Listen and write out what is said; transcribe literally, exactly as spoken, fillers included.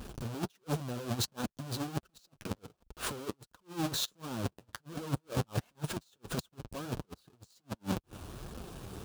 The nature of metal was not easily perceptible, for it was clearly stried and covered over about half its surface with barnacles and seaweed.